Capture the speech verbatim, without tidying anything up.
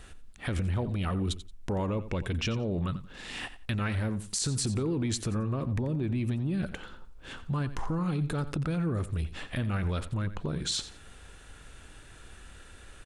Heaven help me, I was brought up like a gentlewoman, and I have sensibilities that are not blunted even yet. My pride got the better of me, and I left my place.